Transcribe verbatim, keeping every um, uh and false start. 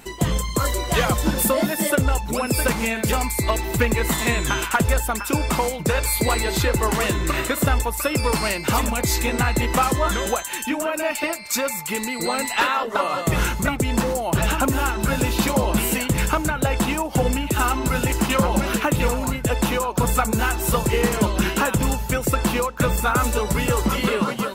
Yeah, so listen up once again, jumps up, fingers in. I guess I'm too cold, that's why you're shivering. It's time for savoring, how much can I devour? What, you wanna hit? Just give me one hour, maybe more, I'm not really sure. See, I'm not like you, homie, I'm really pure. I don't need a cure, cause I'm not so ill. I do feel secure, cause I'm the real deal.